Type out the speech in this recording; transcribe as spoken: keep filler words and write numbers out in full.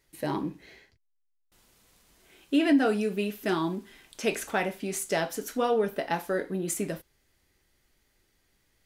film. Even though U V film takes quite a few steps, it's well worth the effort when you see the